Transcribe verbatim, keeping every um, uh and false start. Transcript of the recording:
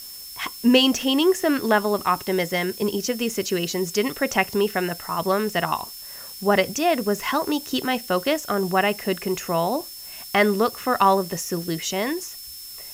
maintaining some level of optimism in each of these situations didn't protect me from the problems at all. What it did was help me keep my focus on what I could control and look for all of the solutions